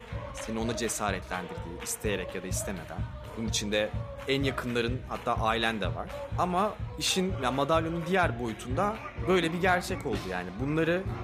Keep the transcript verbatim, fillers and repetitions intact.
seni ona cesaretlendirdiği, isteyerek ya da istemeden. Bunun içinde en yakınların, hatta ailen de var. Ama işin, yani madalyonun diğer boyutunda böyle bir gerçek oldu yani. Bunları